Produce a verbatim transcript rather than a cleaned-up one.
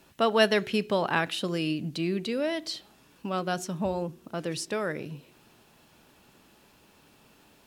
But whether people actually do do it, well, that's a whole other story.